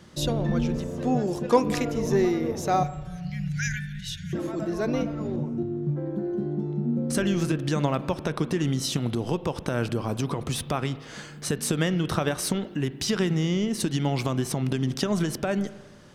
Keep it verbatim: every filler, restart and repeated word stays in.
Moi je dis pour concrétiser ça, une vraie révolution, il faut des années. Salut, vous êtes bien dans La Porte à Côté, l'émission de reportage de Radio Campus Paris. Cette semaine, nous traversons les Pyrénées. Ce dimanche vingt décembre deux mille quinze, l'Espagne